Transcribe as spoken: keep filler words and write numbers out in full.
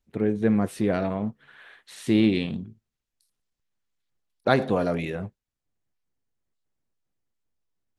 Pero es demasiado. Sí, hay toda la vida.